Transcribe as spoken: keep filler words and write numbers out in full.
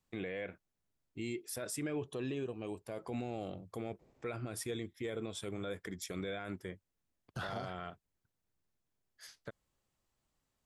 sin leer. Y o sea, sí me gustó el libro, me gusta cómo, cómo plasma así el infierno según la descripción de Dante. Ajá. Ah,